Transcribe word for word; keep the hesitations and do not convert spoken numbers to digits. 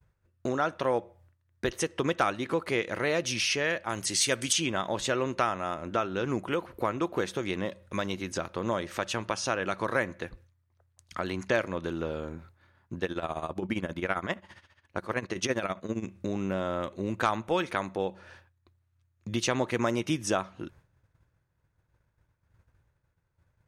un altro pezzetto metallico che reagisce, anzi si avvicina o si allontana dal nucleo quando questo viene magnetizzato. Noi facciamo passare la corrente all'interno del, della bobina di rame, la corrente genera un, un, un campo, il campo diciamo che magnetizza